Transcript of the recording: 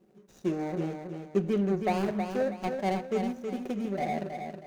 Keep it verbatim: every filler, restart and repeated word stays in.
e dell'usaggio ha caratteristiche diverse.